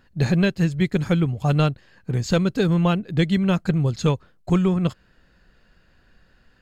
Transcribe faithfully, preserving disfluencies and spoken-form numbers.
ድሕነት ህዝቢ ክንሕሉ ምዃናን ርእሰ ምትእምማን ደጊምና ክንመልሶ ኩሉ